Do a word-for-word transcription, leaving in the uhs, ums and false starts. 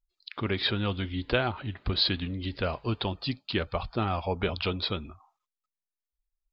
Collectionneur de guitares, il possède une guitare authentique qui appartint à Robert Johnson.